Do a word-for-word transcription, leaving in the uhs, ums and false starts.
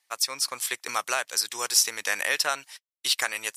Generationskonflikt immer bleibt. Also du hattest den mit deinen Eltern, ich kann ihn jetzt